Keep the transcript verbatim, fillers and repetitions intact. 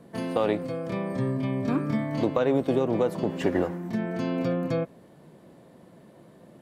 Sorry, दुपारी मी तुझ्यावर उगाच खूप चिडलो.